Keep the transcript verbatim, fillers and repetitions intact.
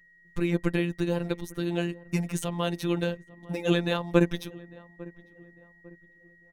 പ്രിയപ്പെട്ട എഴുത്തുകാരന്റെ പുസ്തകങ്ങൾ എനിക്ക് സമ്മാനിച്ചുകൊണ്ട് നിങ്ങൾ എന്നെ അമ്പരപ്പിച്ചു.